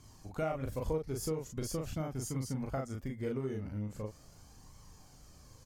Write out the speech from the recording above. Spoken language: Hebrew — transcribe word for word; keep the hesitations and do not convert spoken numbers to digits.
מורכב לפחות לסוף, בסוף שנת עשרים עשרים ואחת זה תיק גלוי, הם מפרסמים